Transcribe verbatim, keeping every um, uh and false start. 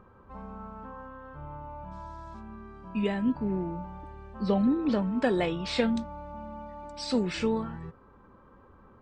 远古隆隆的雷声，诉说